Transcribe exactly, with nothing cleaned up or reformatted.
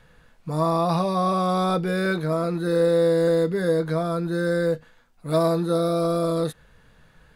Maha Bekhanze Bekhanze Ranza